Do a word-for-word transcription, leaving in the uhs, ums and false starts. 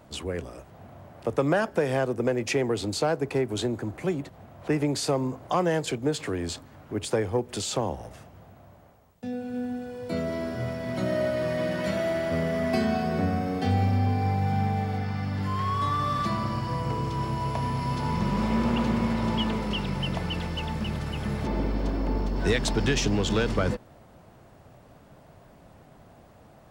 Venezuela. But the map they had of the many chambers inside the cave was incomplete, leaving some unanswered mysteries which they hoped to solve. The expedition was led by